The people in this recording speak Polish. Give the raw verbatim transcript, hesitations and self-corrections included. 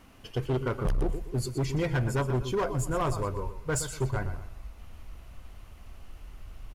Jeszcze kilka kroków, z uśmiechem zawróciła i znalazła go, bez szukania.